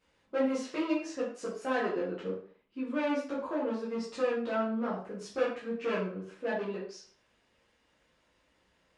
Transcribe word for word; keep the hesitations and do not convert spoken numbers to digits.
When his feelings had subsided a little, he raised the corners of his turned-down mouth and spoke to the German with flabby lips.